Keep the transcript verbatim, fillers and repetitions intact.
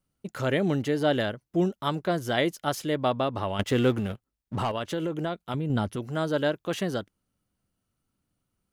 खरें म्हणचें जाल्यार, पूण आमकां जायच आसलें बाबा भावाचें लग्न, भावाच्या लग्नाक आमी नाचूंक ना जाल्यार कशें जात